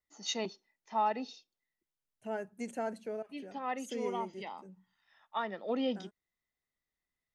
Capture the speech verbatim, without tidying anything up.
Şey, tarih, Ta- dil, tarih, coğrafya. dil, tarih, Sayıya coğrafya. gittin. Aynen oraya Ha.